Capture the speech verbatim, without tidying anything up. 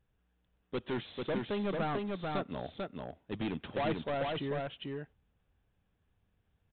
But there's but something, there's something about, about Sentinel. Sentinel. They beat them twice, last, twice year. last year.